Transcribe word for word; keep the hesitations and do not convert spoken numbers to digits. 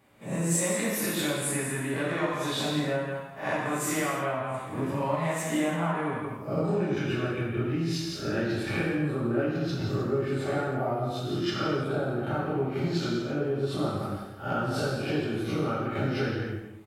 In the same constituency as the other opposition leader, Advocacia Wywołański and Haru. According to Jamaican police, the latest killings of relatives to the ferocious gang violence which closed down the capital Kingston earlier this month and sent jitters throughout the country.